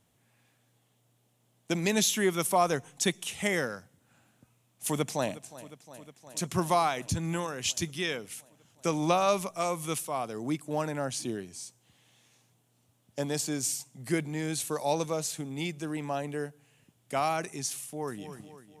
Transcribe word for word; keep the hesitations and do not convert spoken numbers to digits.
The ministry of the Father to care for the plant, to provide, to nourish, to give. The love of the Father, week one in our series. And this is good news for all of us who need the reminder, God is for you.